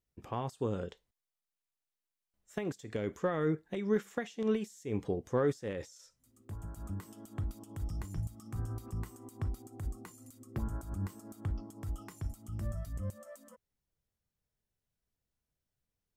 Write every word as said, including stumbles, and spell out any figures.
password. Thanks to GoPro, a refreshingly simple process.